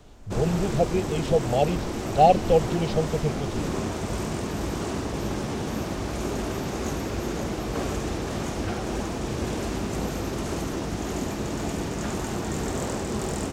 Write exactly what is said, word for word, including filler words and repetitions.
বন্ধু থাকে এইসব মারিচ কার তর্জনী সংকটের প্রতি।